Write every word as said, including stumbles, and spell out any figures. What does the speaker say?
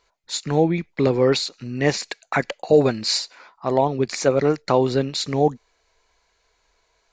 Snowy plovers nest at Owens, along with several thousand snow geese.